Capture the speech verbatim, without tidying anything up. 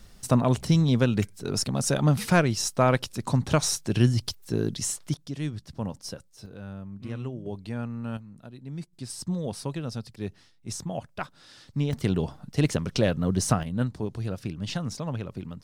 Nästan allting är väldigt, vad ska man säga, men färgstarkt, kontrastrikt, det sticker ut på något sätt. Um, dialogen, det är mycket småsaker som jag tycker är smarta. Ner till då, till exempel kläderna och designen på, på hela filmen, känslan av hela filmen.